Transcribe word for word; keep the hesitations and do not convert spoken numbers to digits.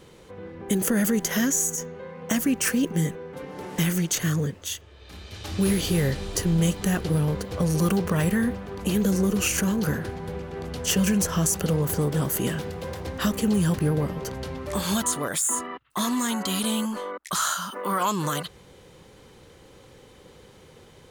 And for every test, every treatment, every challenge, we're here to make that world a little brighter and a little stronger. Children's Hospital of Philadelphia. How can we help your world? What's worse, online dating or online?